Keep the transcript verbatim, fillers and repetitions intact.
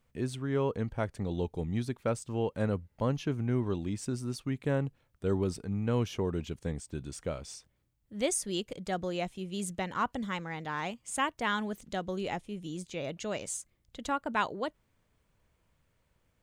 Israel impacting a local music festival, and a bunch of new releases this weekend, there was no shortage of things to discuss. This week, W F U V's Ben Oppenheimer and I sat down with W F U V's Jaya Joyce to talk about what